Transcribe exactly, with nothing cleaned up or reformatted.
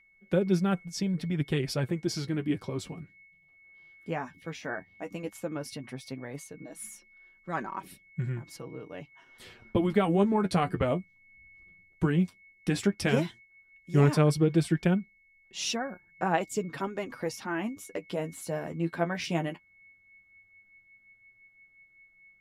that does not seem to be the case. I think this is going to be a close one. Yeah, for sure. I think it's the most interesting race in this runoff. Mm-hmm. Absolutely. But we've got one more to talk about. Bree, District ten. Yeah. You yeah. want to tell us about District ten? Sure. Uh, it's incumbent Chris Hines against uh, newcomer Shannon